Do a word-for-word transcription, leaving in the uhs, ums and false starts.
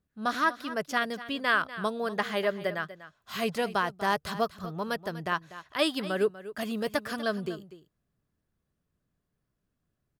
ꯃꯍꯥꯛꯀꯤ ꯃꯆꯥꯅꯨꯄꯤꯅ ꯃꯉꯣꯟꯗ ꯍꯥꯏꯔꯝꯗꯅ ꯍꯥꯏꯗ꯭ꯔꯕꯥꯗꯇ ꯊꯕꯛ ꯐꯪꯕ ꯃꯇꯝꯗ ꯑꯩꯒꯤ ꯃꯔꯨꯞ ꯀꯔꯤꯃꯠꯇ ꯈꯪꯂꯝꯗꯦ꯫